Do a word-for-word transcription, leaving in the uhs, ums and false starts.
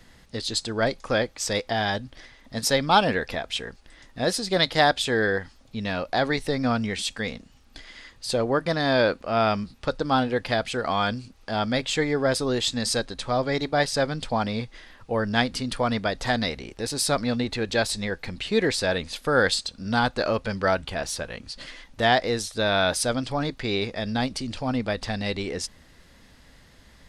is just to right click, say add, and say monitor capture. Now this is going to capture, you know, everything on your screen. So we're going to um, put the monitor capture on. Uh, make sure your resolution is set to twelve eighty by seven twenty or nineteen twenty by ten eighty. This is something you'll need to adjust in your computer settings first, not the open broadcast settings. That is the seven twenty p, and nineteen twenty by ten eighty is